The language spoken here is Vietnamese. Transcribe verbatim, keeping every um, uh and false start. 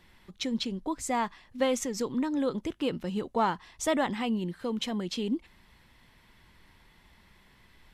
chương trình quốc gia về sử dụng năng lượng tiết kiệm và hiệu quả giai đoạn hai nghìn không trăm mười chín